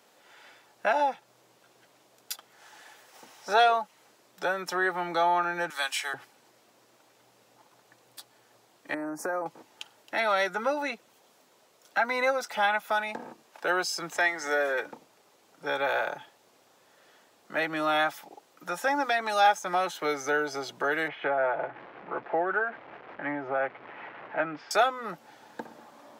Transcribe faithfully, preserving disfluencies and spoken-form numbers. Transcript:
Ah. So, then three of them go on an adventure. And so, anyway, the movie, I mean, it was kind of funny. There was some things that, that, uh, made me laugh. The thing that made me laugh the most was there's this British, uh, reporter, and he was like, and some,